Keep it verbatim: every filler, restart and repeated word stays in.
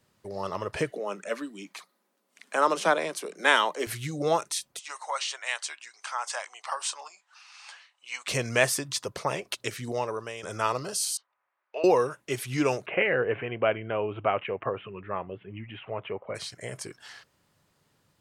one. I'm going to pick one every week, and I'm going to try to answer it. Now, if you want your question answered, you can contact me personally. You can message the Plank if you want to remain anonymous. Or if you don't care if anybody knows about your personal dramas and you just want your question answered,